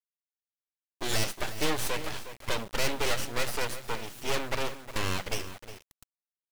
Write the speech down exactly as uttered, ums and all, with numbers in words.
La estación seca comprende los meses de diciembre a abril.